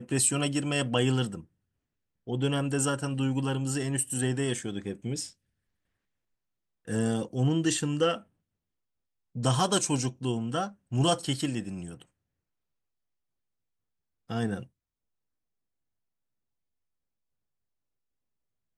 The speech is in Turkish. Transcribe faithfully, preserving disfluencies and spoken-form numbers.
depresyona girmeye bayılırdım. O dönemde zaten duygularımızı en üst düzeyde yaşıyorduk hepimiz. Ee, onun dışında daha da çocukluğumda Murat Kekilli dinliyordum. Aynen.